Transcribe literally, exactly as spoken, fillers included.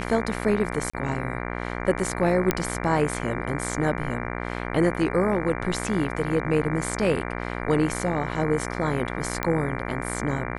felt afraid of the squire, that the squire would despise him and snub him, and that the earl would perceive that he had made a mistake when he saw how his client was scorned and snubbed.